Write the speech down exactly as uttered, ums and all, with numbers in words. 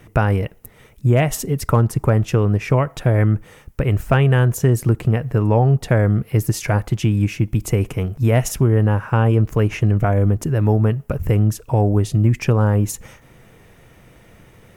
buy it. Yes, it's consequential in the short term, but in finances, looking at the long term is the strategy you should be taking. Yes, we're in a high inflation environment at the moment, but things always neutralize.